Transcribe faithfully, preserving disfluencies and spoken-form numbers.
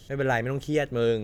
ไม่เป็นไรไม่ต้องเครียดมึง